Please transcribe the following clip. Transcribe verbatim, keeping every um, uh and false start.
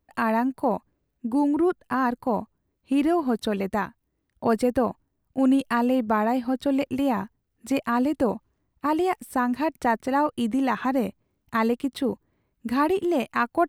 ᱟᱲᱟᱝ ᱠᱚ ᱜᱩᱝᱨᱩᱫ ᱟᱨ ᱠᱚ ᱦᱤᱨᱟᱹᱣ ᱚᱪᱚ ᱞᱮᱫᱟ, ᱚᱡᱮᱫᱚ ᱩᱱᱤ ᱟᱞᱮᱭ ᱵᱟᱰᱟᱭ ᱚᱪᱚ ᱞᱮᱫ ᱞᱮᱭᱟ ᱡᱮ ᱟᱞᱮᱫᱚ ᱟᱞᱮᱭᱟᱜ ᱥᱟᱸᱜᱷᱟᱨ ᱪᱟᱪᱟᱞᱟᱣ ᱤᱫᱤ ᱞᱟᱦᱟᱨᱮ ᱟᱞᱮ ᱠᱤᱪᱷᱩ ᱜᱷᱟᱹᱲᱤᱡ ᱞᱮ ᱟᱠᱚᱴ